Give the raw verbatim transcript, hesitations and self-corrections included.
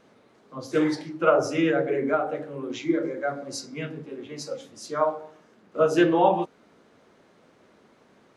Nós temos que trazer, agregar tecnologia, agregar conhecimento, inteligência artificial, trazer novos